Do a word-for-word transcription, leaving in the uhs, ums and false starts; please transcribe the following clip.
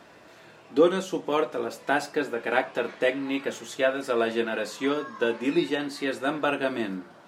Dóna suport a les tasques de caràcter tècnic associades a la generació de diligències d'embargament.